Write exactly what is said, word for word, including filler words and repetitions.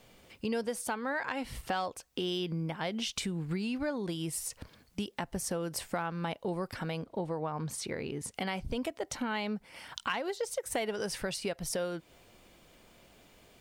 You know, this summer I felt a nudge to re-release the episodes from my Overcoming Overwhelm series. And I think at the time, I was just excited about those first few episodes.